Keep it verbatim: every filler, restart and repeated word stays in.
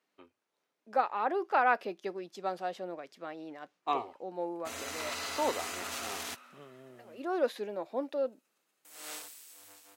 があるから結局一番最初のが一番いいなって思うわけで、そうだね、いろいろするの本当